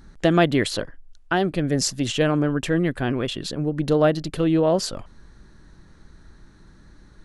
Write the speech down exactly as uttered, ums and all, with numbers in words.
Then, my dear sir, I am convinced that these gentlemen return your kind wishes, and will be delighted to kill you also.